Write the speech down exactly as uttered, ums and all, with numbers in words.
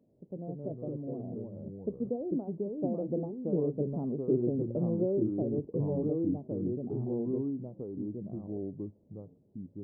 Vanessa and more. So today marks the start of the next series of conversations, and we're really excited to roll this next season out.